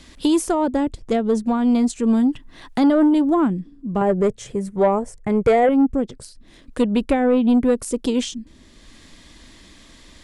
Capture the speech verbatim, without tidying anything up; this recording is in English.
He saw that there was one instrument, and only one, by which his vast and daring projects could be carried into execution.